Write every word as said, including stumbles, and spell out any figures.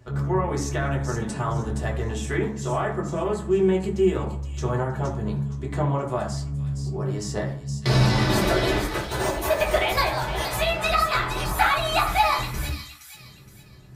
We're always scouting for new talent in the tech industry, so I propose we make a deal. Join our company. Become one of us. What do you say?